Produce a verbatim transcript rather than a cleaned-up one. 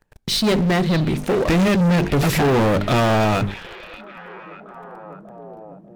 She had met him before. They had met before. Okay. Uh,